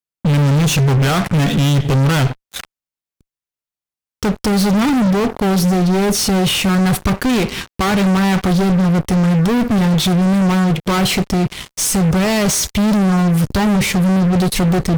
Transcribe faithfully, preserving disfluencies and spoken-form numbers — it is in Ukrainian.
неминуче побрякне і помре. Тобто, з одного боку, здається, що навпаки, пари має поєднувати майбутнє, адже вони мають бачити себе спільно в тому, що вони будуть робити